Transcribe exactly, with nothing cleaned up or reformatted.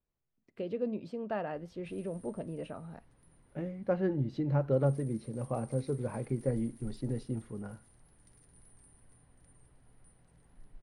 给这个女性带来的其实是一种不可逆的伤害。哎，但是女性她得到这笔钱的话，她是不是还可以再有有新的幸福呢？